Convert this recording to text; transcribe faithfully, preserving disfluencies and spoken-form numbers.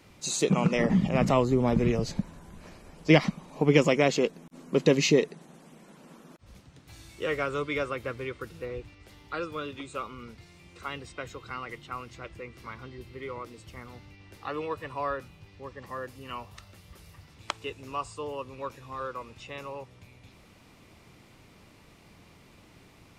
just sitting on there, and that's how I was doing my videos. So yeah, hope you guys like that shit. Lift heavy shit. Yeah guys, I hope you guys like that video for today. I just wanted to do something kind of special, kind of like a challenge type thing for my hundredth video on this channel. I've been working hard, working hard, you know, getting muscle. I've been working hard on the channel.